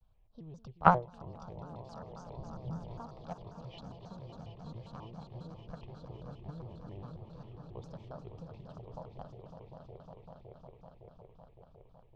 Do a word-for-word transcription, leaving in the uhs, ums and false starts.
He was debarred from attending those services without the deposition of his witness and found that he had participated in the was the failure to report that.